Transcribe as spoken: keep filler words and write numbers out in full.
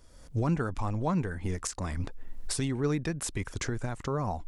"Wonder upon wonder," he exclaimed. "So you really did speak the truth after all."